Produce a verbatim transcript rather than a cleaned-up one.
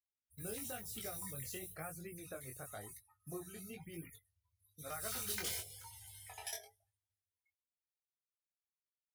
नै दान सिगां मोनसे गाज्रि मिटारनि थाखाय मोब्लिबनि बिल रागा जोंदोंमोन।